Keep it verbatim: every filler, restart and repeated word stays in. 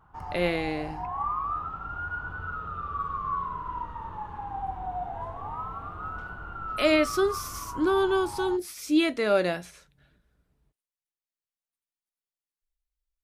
Eh... Eh, son... No, no, son siete horas.